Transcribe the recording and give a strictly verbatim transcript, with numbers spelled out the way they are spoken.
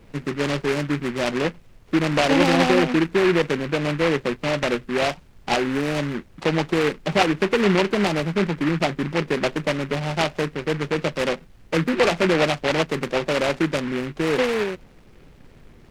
en principio no sé identificarlo. Sin embargo, tengo que decir que independientemente del sexo me parecía alguien como que, o sea, yo sé que el humor que maneja es un poquito infantil porque básicamente es jaja, sexo, sexo, sexo, pero el tipo lo hace de buena forma, que te causa gracia y también que... Sí.